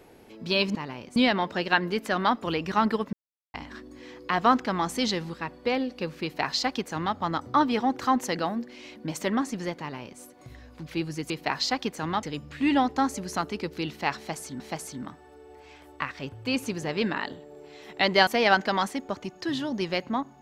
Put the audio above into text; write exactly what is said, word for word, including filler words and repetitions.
Bienvenue à mon programme d'étirement pour les grands groupes musculaires. Avant de commencer, je vous rappelle que vous pouvez faire chaque étirement pendant environ trente secondes, mais seulement si vous êtes à l'aise. Vous pouvez vous étirer faire chaque étirement pour plus longtemps si vous sentez que vous pouvez le faire facilement. facilement. Arrêtez si vous avez mal. Un dernier conseil avant de commencer, portez toujours des vêtements